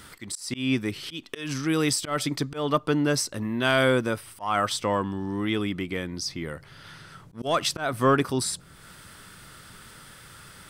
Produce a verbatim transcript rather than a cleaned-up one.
You can see the heat is really starting to build up in this, and now the firestorm really begins here. Watch that vertical